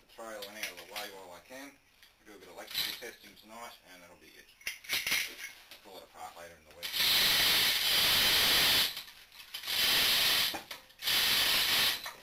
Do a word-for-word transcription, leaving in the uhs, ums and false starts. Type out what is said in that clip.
the trailing out of the way while I can. We'll do a bit of electrical testing tonight and that'll be it. I'll pull it apart later in the week.